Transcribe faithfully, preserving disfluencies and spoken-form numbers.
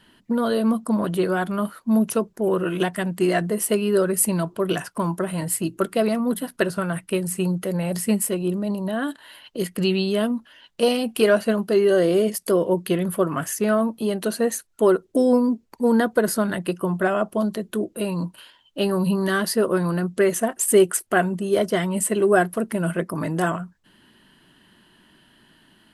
No debemos como llevarnos mucho por la cantidad de seguidores, sino por las compras en sí, porque había muchas personas que sin tener, sin seguirme ni nada, escribían, eh, quiero hacer un pedido de esto o quiero información, y entonces por un, una persona que compraba, ponte tú en, en un gimnasio o en una empresa, se expandía ya en ese lugar porque nos recomendaban.